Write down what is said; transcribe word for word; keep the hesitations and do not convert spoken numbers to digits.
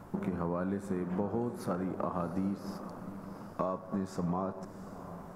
के हवाले से बहुत सारी अहादीस आपने समाअत